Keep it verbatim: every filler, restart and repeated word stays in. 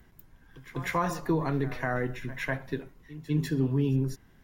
The tricycle undercarriage retracted into the wings